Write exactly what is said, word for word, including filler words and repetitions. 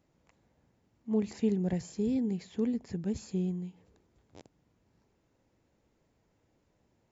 мультфильм рассеянный с улицы бассейной